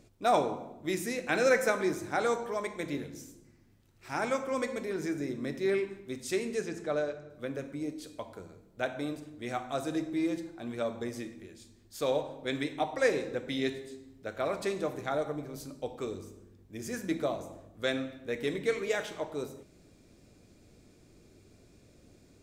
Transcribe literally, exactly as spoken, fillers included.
Now we see another example is halochromic materials. Halochromic materials is the material which changes its color when the pH occurs. That means we have acidic pH and we have basic pH. So when we apply the pH, the color change of the halochromic crystal occurs. This is because when the chemical reaction occurs,